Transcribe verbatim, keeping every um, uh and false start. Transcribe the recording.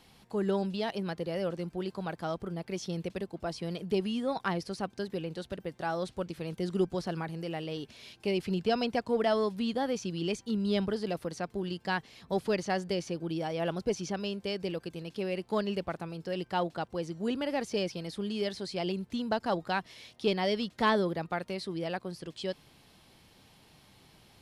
Colombia, en materia de orden público, marcado por una creciente preocupación debido a estos actos violentos perpetrados por diferentes grupos al margen de la ley, que definitivamente ha cobrado vida de civiles y miembros de la fuerza pública o fuerzas de seguridad. Y hablamos precisamente de lo que tiene que ver con el departamento del Cauca, pues Wilmer Garcés, quien es un líder social en Timba, Cauca, quien ha dedicado gran parte de su vida a la construcción